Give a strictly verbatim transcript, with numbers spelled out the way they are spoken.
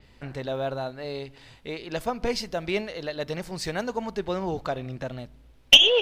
La verdad. Eh, eh, ¿La fanpage también la, la tenés funcionando? ¿Cómo te podemos buscar en internet? Sí,